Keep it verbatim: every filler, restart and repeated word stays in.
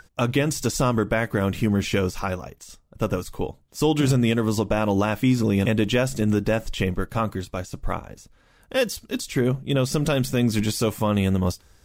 against a somber background, humor shows highlights. I thought that was cool. Soldiers in the intervals of battle laugh easily, and a jest in the death chamber conquers by surprise. It's it's true. You know, sometimes things are just so funny in the most